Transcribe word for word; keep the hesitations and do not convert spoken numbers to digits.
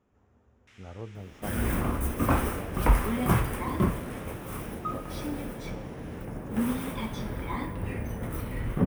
Народная